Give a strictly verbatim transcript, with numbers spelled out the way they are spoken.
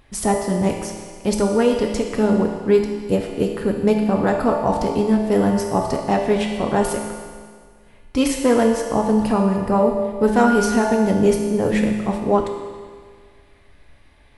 Saturn X is the way the ticker would read if it could make a record of the inner feelings of the average thoracic. These feelings often come and go without his having the least notion of what